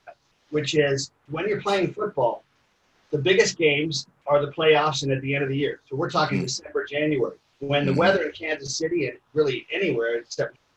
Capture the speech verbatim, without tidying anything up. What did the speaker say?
which is when you're playing football, the biggest games are the playoffs and at the end of the year. So we're talking mm-hmm. December, January, when the mm-hmm. weather in Kansas City and really anywhere except